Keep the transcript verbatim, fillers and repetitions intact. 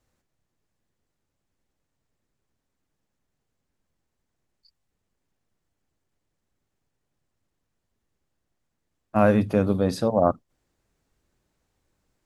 Ah, eu entendo bem seu lado.